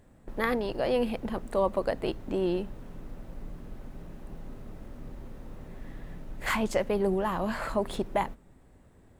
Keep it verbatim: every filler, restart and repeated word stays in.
หน้านี้ก็ยังเห็นทำตัวปกติดีใครจะไปรู้ล่ะว่าเขาคิดแบบ